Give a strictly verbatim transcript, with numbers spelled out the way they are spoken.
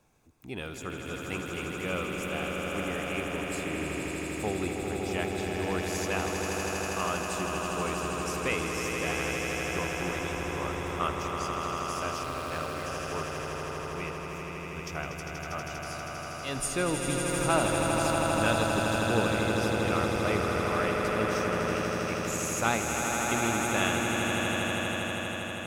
You know, sort of the thinking goes that when you're able to fully project yourself onto the toys in the space, that you're bringing your conscious into the session. Now you're working with the child's unconscious. And so because none of the toys in our playroom are intentionally exciting, it means that